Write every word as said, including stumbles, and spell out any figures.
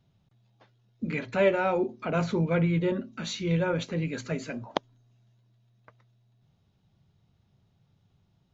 Gertaera hau arazo ugariren hasiera besterik ez da izango.